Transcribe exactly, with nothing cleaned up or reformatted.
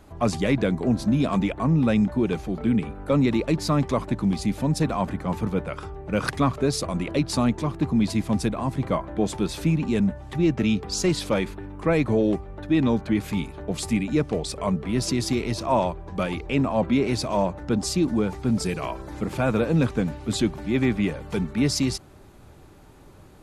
As jy dink ons nie aan die aanlyn kode voldoen nie, kan jy die Uitsaai Klagtekommissie van Suid-Afrika verwittig. Rig klagtes aan die Uitsaai Klagtekommissie van Suid-Afrika, posbus vier een twee drie ses vyf, Craig Hall twee nul twee vier of stuur die e-pos aan b c c s a by n a b s a punt co punt z a. Vir verdere inligting, besoek w w w punt b c c